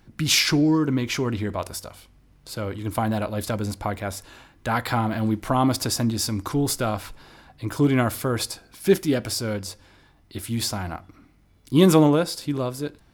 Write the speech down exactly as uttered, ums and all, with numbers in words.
be sure to make sure to hear about this stuff. So you can find that at lifestyle business podcast dot com. And we promise to send you some cool stuff, including our first fifty episodes if you sign up. Ian's on the list. He loves it.